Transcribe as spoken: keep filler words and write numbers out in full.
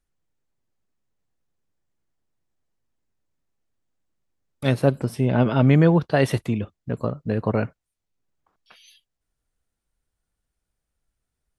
Exacto, sí. A, a mí me gusta ese estilo de, cor- de correr.